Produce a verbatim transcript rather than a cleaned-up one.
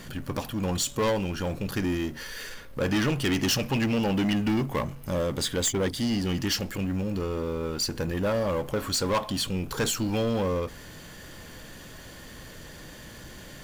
pas partout dans le sport, donc j'ai rencontré des, bah, des gens qui avaient été champions du monde en deux mille deux, quoi. Euh, parce que la Slovaquie, ils ont été champions du monde euh, cette année-là. Alors après, il faut savoir qu'ils sont très souvent... Euh,